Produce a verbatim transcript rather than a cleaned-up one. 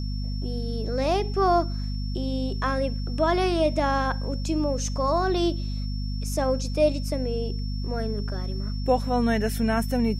i lepo, i, ali bolje je da učimo u školi sa učiteljicom i mojim drugarima. Pohvalno je da su nastavnici